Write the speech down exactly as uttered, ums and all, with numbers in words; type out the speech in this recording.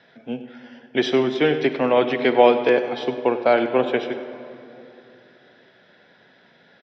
Le soluzioni tecnologiche volte a supportare il processo